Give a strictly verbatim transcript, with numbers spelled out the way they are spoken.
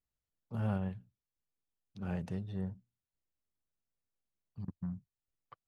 Ah, ah, entendi. Uhum.